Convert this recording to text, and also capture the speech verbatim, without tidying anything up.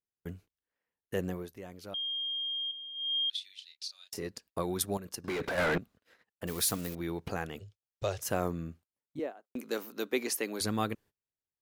Then there was the anxiety. I was hugely excited. I always wanted to be a parent, and it was something we were planning. But um, yeah, I think the the biggest thing was, am I going